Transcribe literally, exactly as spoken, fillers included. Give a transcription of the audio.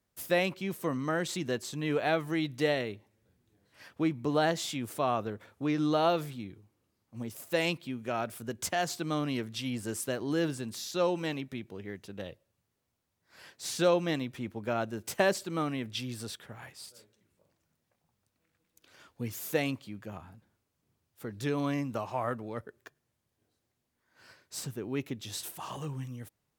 Thank you for mercy that's new every day. We bless you, Father. We love you. And we thank you, God, for the testimony of Jesus that lives in so many people here today. So many people, God, the testimony of Jesus Christ. We thank you, God, for doing the hard work so that we could just follow in your